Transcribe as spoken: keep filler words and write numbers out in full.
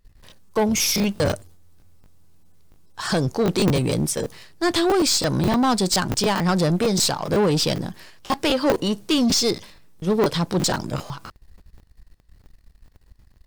供需的很固定的原则。那它为什么要冒着涨价然后人变少的危险呢？它背后一定是，如果它不涨的话，